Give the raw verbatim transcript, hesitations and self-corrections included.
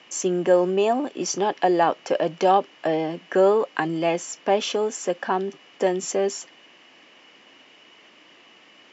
single male is not allowed to adopt a girl unless special circumstances